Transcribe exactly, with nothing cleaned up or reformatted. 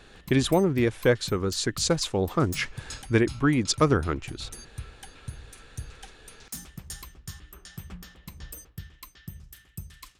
It is one of the effects of a successful hunch that it breeds other hunches.